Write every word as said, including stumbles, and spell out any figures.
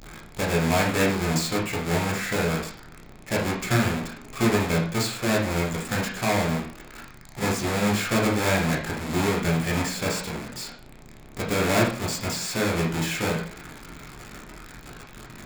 that in my day when such a warmer sheriff had returned, proving that this fragment of the French colony was the only shred of land that could lure them any sustenance. But their life must necessarily be shred.